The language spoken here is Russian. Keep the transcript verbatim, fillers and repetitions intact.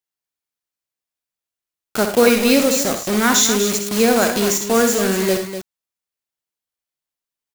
Какой вируса у нашей есть Ева и использован ли